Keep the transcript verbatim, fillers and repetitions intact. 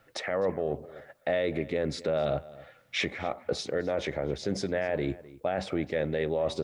terrible egg against uh, Chicago, or not Chicago, Cincinnati last weekend. They lost